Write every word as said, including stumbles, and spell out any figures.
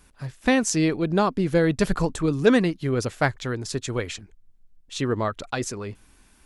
I fancy it would not be very difficult to eliminate you as a factor in the situation, she remarked icily.